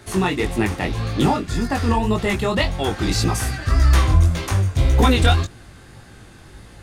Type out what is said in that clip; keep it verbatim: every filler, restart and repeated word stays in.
住まいでつなぎたい日本住宅ローンの提供でお送りします。こんにちは。